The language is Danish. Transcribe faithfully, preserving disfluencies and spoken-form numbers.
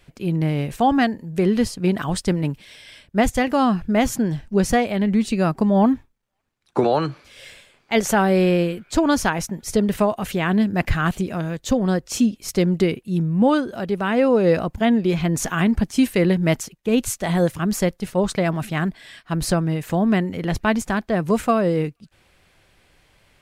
En øh, formand væltes ved en afstemning. Mads Dalgaard Madsen, U S A-analytiker. Godmorgen. Godmorgen. Altså øh, to hundrede og seksten stemte for at fjerne McCarthy, og to hundrede og ti stemte imod, og det var jo øh, oprindeligt hans egen partifælle, Matt Gaetz, der havde fremsat det forslag om at fjerne ham som øh, formand. Lad os bare lige starte der. Hvorfor? Øh...